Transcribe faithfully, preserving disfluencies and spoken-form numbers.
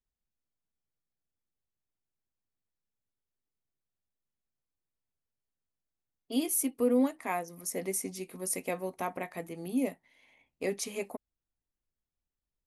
E se por um acaso você decidir que você quer voltar para academia, eu te recomendo